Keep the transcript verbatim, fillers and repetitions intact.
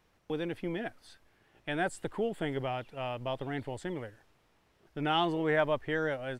within a few minutes. And that's the cool thing about, uh, about the rainfall simulator. The nozzle we have up here, uh,